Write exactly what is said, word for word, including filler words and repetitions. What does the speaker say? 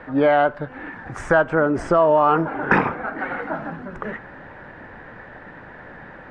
yet, et cetera, and so on.